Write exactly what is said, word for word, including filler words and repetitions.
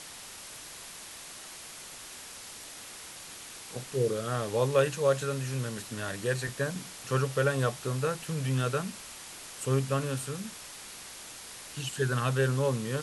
Çok doğru ha. Vallahi hiç o açıdan düşünmemiştim yani. Gerçekten çocuk falan yaptığında tüm dünyadan soyutlanıyorsun. Hiçbir şeyden haberin olmuyor.